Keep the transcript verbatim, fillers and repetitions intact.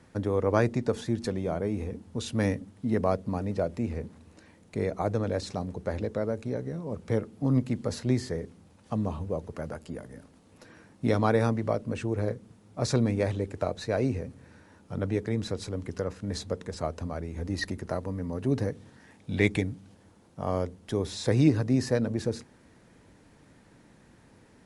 जो रवायती तफसीर चली आ रही है उसमें ये बात मानी जाती है कि आदम अलैहिस्सलाम को पहले पैदा किया गया और फिर उनकी पसली से अम्मा हव्वा को पैदा किया गया। ये हमारे यहाँ भी बात मशहूर है, असल में यह अहले किताब से आई है, नबी करीम सल्लल्लाहु अलैहि वसल्लम की तरफ निस्बत के साथ हमारी हदीस की किताबों में मौजूद है। लेकिन जो सही हदीस है नबी सल्लल्लाहु अलैहि वसल्लम